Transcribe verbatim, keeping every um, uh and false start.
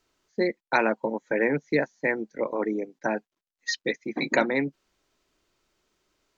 Pertenece a la Conferencia Centro-Oriental, específicamente